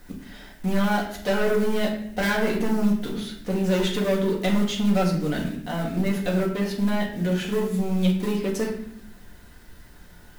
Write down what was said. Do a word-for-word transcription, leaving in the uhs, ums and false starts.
měla v té rovině právě i ten mýtus, který zajišťoval tu emoční vazbu na ní. A my v Evropě jsme došli v některých věcech